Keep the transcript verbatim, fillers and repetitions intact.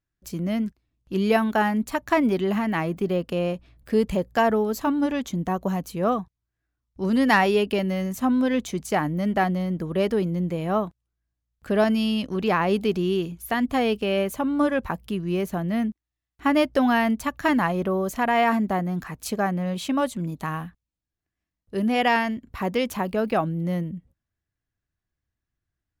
아버지는 일 년간 착한 일을 한 아이들에게 그 대가로 선물을 준다고 하지요. 우는 아이에게는 선물을 주지 않는다는 노래도 있는데요. 그러니 우리 아이들이 산타에게 선물을 받기 위해서는 한 해 동안 착한 아이로 살아야 한다는 가치관을 심어줍니다. 은혜란 받을 자격이 없는,